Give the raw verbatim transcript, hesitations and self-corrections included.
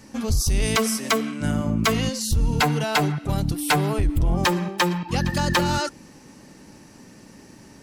Você, cê não mensura o quanto foi bom. E a cada